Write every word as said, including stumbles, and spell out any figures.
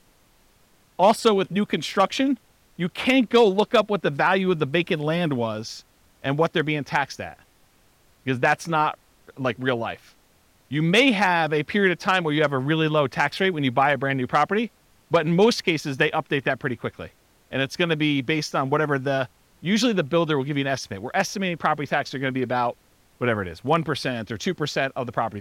Also, with new construction, you can't go look up what the value of the vacant land was and what they're being taxed at, because that's not like real life. You may have a period of time where you have a really low tax rate when you buy a brand new property, but in most cases, they update that pretty quickly. And it's going to be based on whatever the, usually the builder will give you an estimate. We're estimating property taxes are going to be about whatever it is, one percent or two percent of the property